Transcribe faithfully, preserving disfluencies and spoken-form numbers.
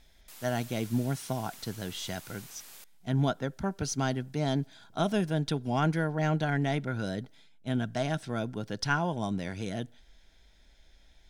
that I gave more thought to those shepherds and what their purpose might have been other than to wander around our neighborhood in a bathrobe with a towel on their head,